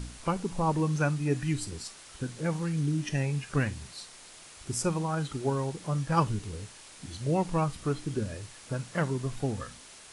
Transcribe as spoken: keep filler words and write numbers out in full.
despite the problems and the abuses that every new change brings. The civilized world undoubtedly is more prosperous today than ever before.